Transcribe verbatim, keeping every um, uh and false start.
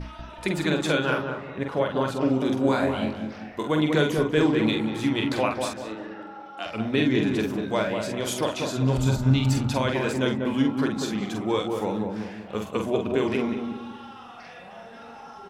Things are going to turn out in a quite nice ordered way, but when you go to a building, it presumably collapses a myriad of different ways, and your structures are not as neat and tidy. There's no blueprints for you to work from of, of what the building